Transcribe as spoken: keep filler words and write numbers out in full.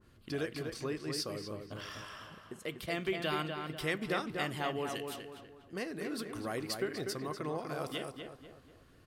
Did know, it completely sober. It can be done. It can be done. And how was it? Man, it was a great experience. I'm not going to lie. I, yeah, yeah, yeah.